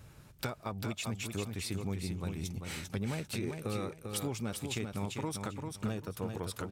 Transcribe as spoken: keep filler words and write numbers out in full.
Это обычно четвертый-седьмой день болезни. Понимаете, Понимаете э, сложно отвечать на вопрос, как, на этот вопрос, как